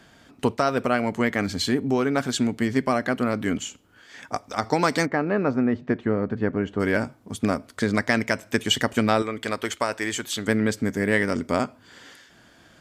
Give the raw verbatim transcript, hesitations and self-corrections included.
το τάδε πράγμα που έκανες εσύ μπορεί να χρησιμοποιηθεί παρακάτω εναντίον σου. Ακόμα και αν κανένας δεν έχει τέτοιο, τέτοια προϊστορία, ώστε να, ξέρεις, να κάνει κάτι τέτοιο σε κάποιον άλλον και να το έχεις παρατηρήσει ότι συμβαίνει μέσα στην εταιρεία κτλ.